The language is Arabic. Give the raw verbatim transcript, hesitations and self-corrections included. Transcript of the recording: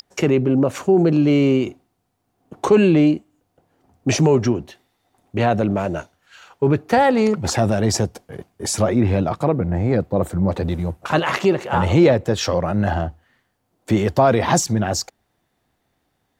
بالمفهوم اللي كلي مش موجود بهذا المعنى، وبالتالي بس هذا ليست إسرائيل هي الأقرب، أن هي الطرف المعتدي اليوم. خل أحكي لك آه. يعني هي تشعر أنها في إطار حسم عسكري